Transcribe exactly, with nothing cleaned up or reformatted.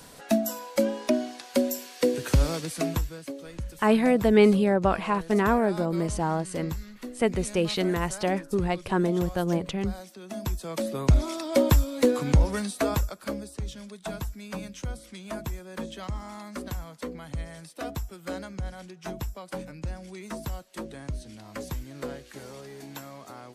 "I heard them in here about half an hour ago, Miss Allison," said the station master, who had come in with a lantern.